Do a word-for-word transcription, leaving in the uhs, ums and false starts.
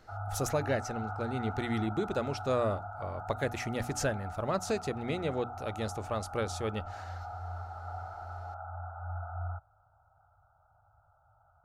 в сослагательном наклонении привели бы, потому что э, пока это еще не официальная информация, тем не менее, вот агентство France Press сегодня